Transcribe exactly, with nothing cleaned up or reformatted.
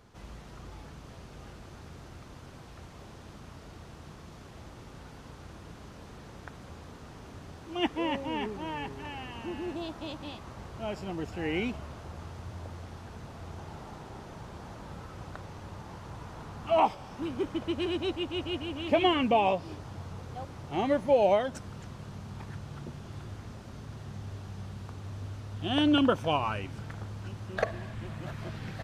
That's number three. Oh! Come on, ball. Nope. Number four. And number five.